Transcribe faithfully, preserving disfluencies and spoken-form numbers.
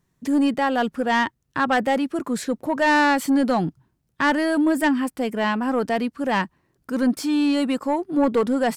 धोनि दालालफोरा आबादारिफोरखौ सोबख'गासिनो दं आरो मोजां हास्थायग्रा भारतारिफोरा गोरोन्थियै बेखौ मदद होगासिनो।